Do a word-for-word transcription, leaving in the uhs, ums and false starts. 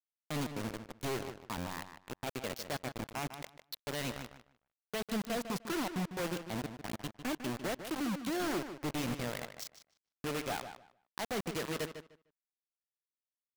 anything we can do on that. We probably get a step up in confidence. But anyway, second test is good happen for the end of twenty twenty. What can we do with the inheritance? Here we go. I'd like to get rid of